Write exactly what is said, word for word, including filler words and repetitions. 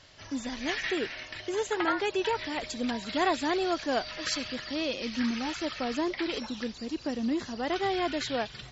زرلښتې زه زرمنګی دې ډکه چې د مازدیګر اذان یې وکړه. شفیقې د ملا صاحب په اذان پورې د ګلپري پرونۍ خبره را یاده شوه